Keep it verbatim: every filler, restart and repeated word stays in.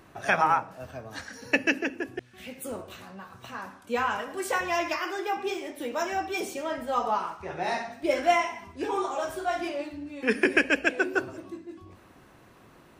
害怕，呃，害怕。还这怕那怕，爹，不像牙牙都要变，嘴巴就要变形了，你知道吧？变歪，变歪，以后老了吃饭就。